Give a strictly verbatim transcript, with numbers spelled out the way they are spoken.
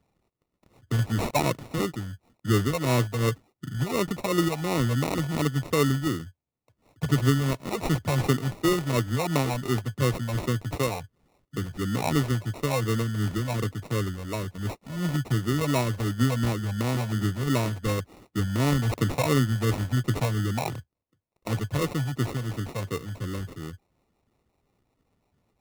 Since you start thinking, you realize that you're in control of your mind. Your mind is not in control of you. Because when you're an anxious person, it feels like your mind is the person that's in control. But if your mind is in control, then it means you're not in control of your life. And it's easy to realize that you are not your mind when you realize that your mind is controlling you versus you controlling your mind. As a person who considers himself an intellectual,